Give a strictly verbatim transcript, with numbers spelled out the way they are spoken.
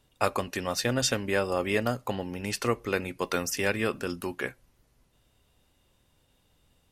A continuación es enviado a Viena como ministro plenipotenciario del duque.